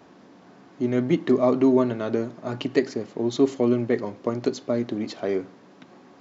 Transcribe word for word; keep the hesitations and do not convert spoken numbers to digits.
In a bid to outdo one another architects have also fallen back on pointed spire to reach higher